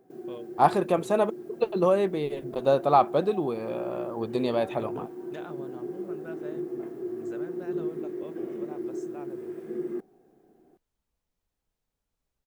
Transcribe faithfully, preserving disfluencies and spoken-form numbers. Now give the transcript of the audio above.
اه. اخر كام سنه بقى اللي هو ايه بي- بدات العب بادل و... والدنيا بقت حلوه معايا. لا هو انا عموما بقى فاهم، من زمان بقى لو اقول لك اه كنت بلعب بس ده على